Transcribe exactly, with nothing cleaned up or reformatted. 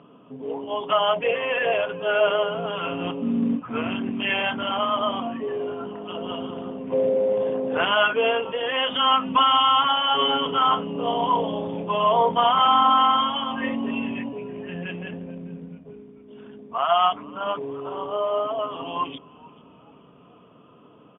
Uluğa verdi günden ayı. Evveldi can bağdan son olmaydı. Maksat